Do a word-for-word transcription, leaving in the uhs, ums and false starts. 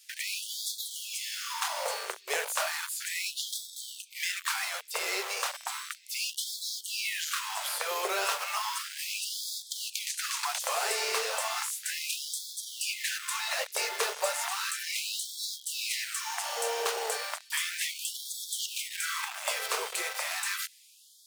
Мерцают свечи, мелькают тени, вижу все равно, дома твои осты, я тебе позвонить, ты не и вдруг и телефон.